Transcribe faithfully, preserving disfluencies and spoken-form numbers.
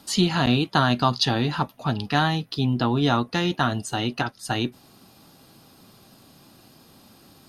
次喺大角咀合群街見到有雞蛋仔格仔